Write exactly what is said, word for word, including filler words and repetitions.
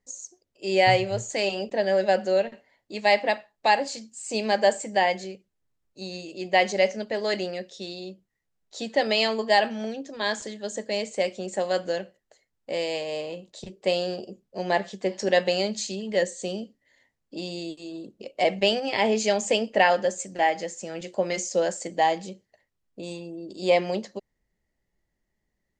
E aí Uhum. você entra no elevador e vai pra parte de cima da cidade e, e dá direto no Pelourinho, que, que também é um lugar muito massa de você conhecer aqui em Salvador. É, que tem uma arquitetura bem antiga, assim, e é bem a região central da cidade, assim, onde começou a cidade, e, e é muito